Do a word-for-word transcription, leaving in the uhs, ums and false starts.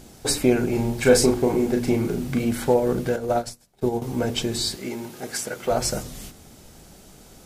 atmosphere in dressing room in the team before the last two matches in Ekstraklasa?